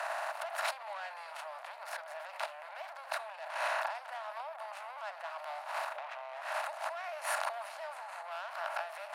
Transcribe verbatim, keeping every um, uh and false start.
patrimoine. Et aujourd'hui, nous sommes avec le maire de Toul, Alde Armand. Bonjour Alde Armand. Bonjour. Pourquoi est-ce qu'on vient vous voir avec